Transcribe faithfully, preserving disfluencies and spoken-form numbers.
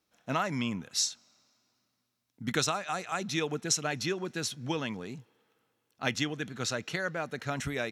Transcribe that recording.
And I mean this, because I, I, I deal with this, and I deal with this willingly. I deal with it because I care about the country. I